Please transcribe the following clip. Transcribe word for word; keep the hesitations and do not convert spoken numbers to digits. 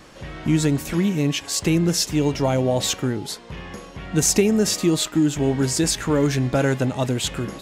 using three inch stainless steel drywall screws. The stainless steel screws will resist corrosion better than other screws.